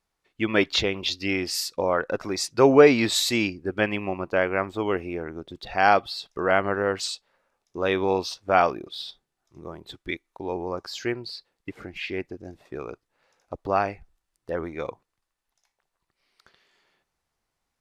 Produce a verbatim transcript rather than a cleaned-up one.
You may change this, or at least the way you see the bending moment diagrams over here. Go to tabs, parameters, labels, values. I'm going to pick global extremes, differentiate it and fill it. Apply. There we go.